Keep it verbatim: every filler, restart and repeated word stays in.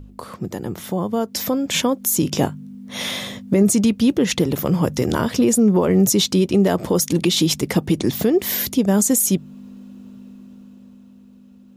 mit einem Vorwort von Schott Ziegler. Wenn Sie die Bibelstelle von heute nachlesen wollen, sie steht in der Apostelgeschichte Kapitel fünf, die Verse sieben.